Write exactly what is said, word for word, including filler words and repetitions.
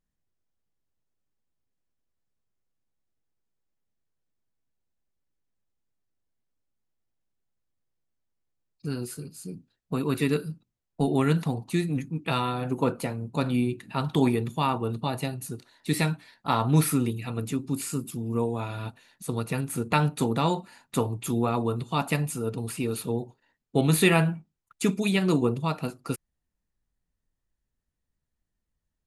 是是是，我我觉得我我认同，就是你啊、如果讲关于好像多元化文化这样子，就像啊、穆斯林他们就不吃猪肉啊，什么这样子。当走到种族啊文化这样子的东西的时候，我们虽然就不一样的文化，它可